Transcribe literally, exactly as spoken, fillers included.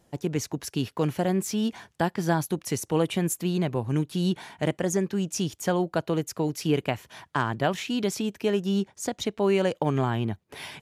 biskupských konferencí, tak zástupci společenství nebo hnutí reprezentujících celou katolickou církev a další desítky lidí se připojili online.